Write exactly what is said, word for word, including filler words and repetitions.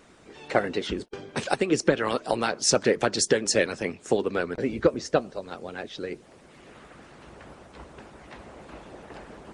current issues. I, I think it's better on, on that subject if I just don't say anything for the moment. I think you've got me stumped on that one, actually.